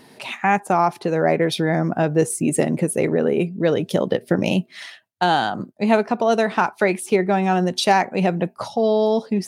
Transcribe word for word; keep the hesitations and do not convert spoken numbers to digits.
Hats off to the writer's room of this season because they really, really killed it for me. Um, we have a couple other hot freaks here going on in the chat. We have Nicole who